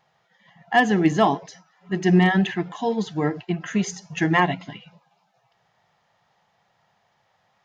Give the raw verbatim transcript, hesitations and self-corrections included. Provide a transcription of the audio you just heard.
As a result, the demand for Cole's work increased dramatically.